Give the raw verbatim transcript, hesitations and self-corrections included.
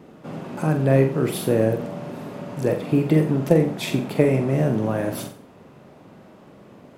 A neighbor said that he didn't think she came in last